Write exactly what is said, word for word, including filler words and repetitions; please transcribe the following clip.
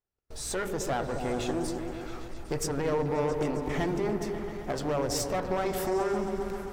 Surface applications, it's available in pendant as well as step-light form.